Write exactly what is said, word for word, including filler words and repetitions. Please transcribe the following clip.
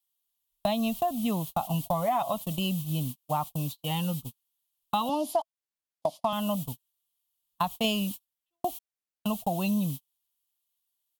Banyifa bio fa nkore a oto de bien wa kwenhia no do. Fa wonsa okwan no do. Afei no ko wenyim.